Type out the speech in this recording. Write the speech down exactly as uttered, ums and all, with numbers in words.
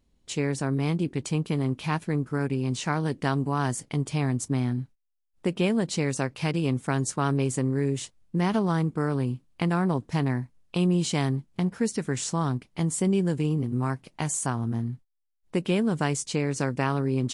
Chairs are Mandy Patinkin and Catherine Grody and Charlotte D'Amboise and Terrence Mann. The gala chairs are Ketty and François Maison Rouge, Madeline Burley, and Arnold Penner, Amy Zhen, and Christopher Schlonk, and Cindy Levine and Mark S. Solomon. The gala vice chairs are Valerie and